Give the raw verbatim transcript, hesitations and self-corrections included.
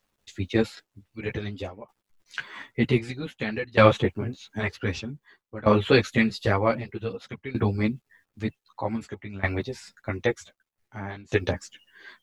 features written in Java. It executes standard Java statements and expression, but also extends Java into the scripting domain with common scripting languages, context, and syntax.